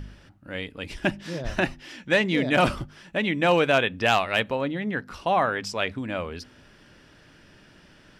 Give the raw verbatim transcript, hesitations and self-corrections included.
right? Like, yeah. then you yeah. know, then you know without a doubt, right? But when you're in your car, it's like, who knows?